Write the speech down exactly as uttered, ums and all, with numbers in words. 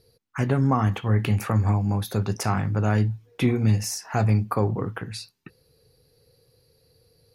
I don't mind working from home most of the time, but I do miss having coworkers.